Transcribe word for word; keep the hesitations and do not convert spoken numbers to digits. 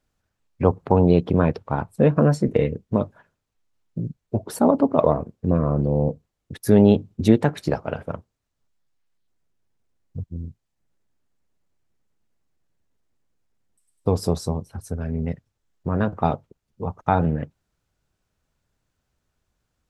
六本木駅前とか、そういう話で、まあ、奥沢とかは、まあ、あの、普通に住宅地だからさ。うん、そうそうそう、さすがにね。まあなんか、わかんない。